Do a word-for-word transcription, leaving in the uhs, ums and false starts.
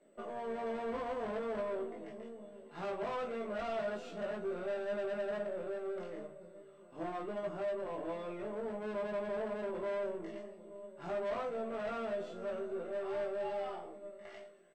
هوای مشهد حال و هوای هوای مشهد